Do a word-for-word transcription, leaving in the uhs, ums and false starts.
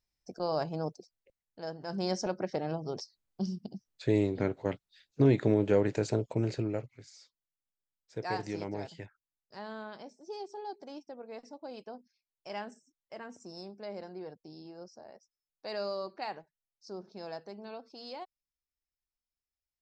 Tipo, es inútil. Los, los niños solo prefieren los dulces. Sí, tal cual. No, y como ya ahorita están con el celular, pues se Ah, perdió sí, la claro. magia. Ah, es, sí, eso es lo triste, porque esos jueguitos eran, s- eran simples, eran divertidos, ¿sabes? Pero claro, surgió la tecnología